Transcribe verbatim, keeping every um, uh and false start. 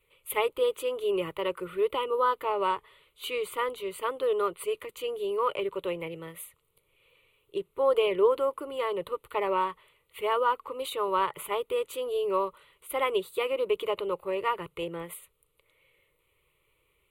最低賃金で働くフルタイムワーカーは週さんじゅうさんドルの追加賃金を得ることになります。一方で労働組合のトップからは、フェアワークコミッションは最低賃金をさらに引き上げるべきだとの声が上がっています。